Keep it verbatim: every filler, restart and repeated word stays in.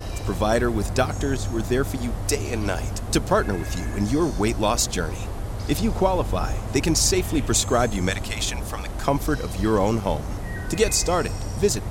Provider with doctors who are there for you day and night to partner with you in your weight loss journey. If you qualify, they can safely prescribe you medication from the comfort of your own home. To get started, visit